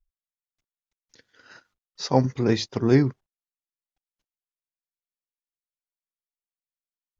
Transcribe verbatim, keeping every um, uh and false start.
Some place to live!